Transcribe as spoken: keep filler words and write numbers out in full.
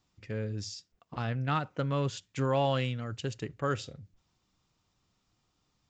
because I'm not the most drawing artistic person.